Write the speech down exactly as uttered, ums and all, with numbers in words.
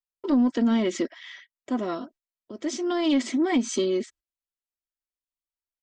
と思ってないですよ。ただ、私の家狭いし